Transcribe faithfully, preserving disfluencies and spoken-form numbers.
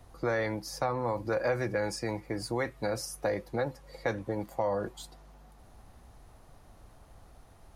claimed some of the evidence in his witness statement had been forged.